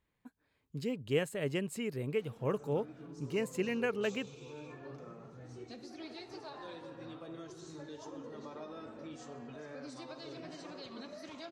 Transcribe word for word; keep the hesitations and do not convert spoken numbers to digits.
ᱡᱮ gas agency ᱨᱮᱸᱜᱮᱡ ᱦᱚᱲ ᱠᱚ ᱜᱮᱥ ᱥᱤᱞᱤᱱᱰᱟᱨ ᱞᱟᱹᱜᱤᱫ